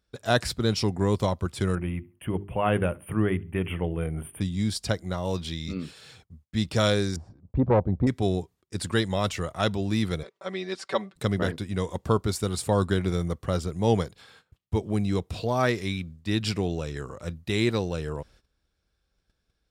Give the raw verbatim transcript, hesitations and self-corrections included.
exponential growth opportunity to apply that through a digital lens, to use technology, mm. because people helping people, it's a great mantra. I believe in it. I mean, it's come, coming right. back to, you know, a purpose that is far greater than the present moment. But when you apply a digital layer, a data layer,